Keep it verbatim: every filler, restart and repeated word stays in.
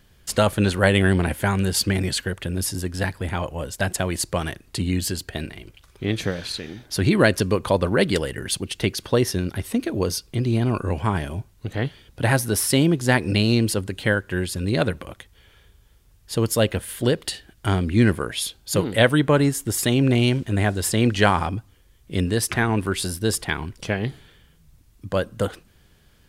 stuff in his writing room, and I found this manuscript, and this is exactly how it was. That's how he spun it, to use his pen name. Interesting. So he writes a book called The Regulators, which takes place in, I think it was Indiana or Ohio. Okay. But it has the same exact names of the characters in the other book. So it's like a flipped um, universe. So hmm. everybody's the same name, and they have the same job in this town versus this town. Okay. But the